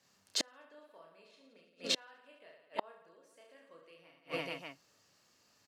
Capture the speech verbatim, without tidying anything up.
चार दो फॉर्मेशन में चार हिटर और दो सेटर होते हैं।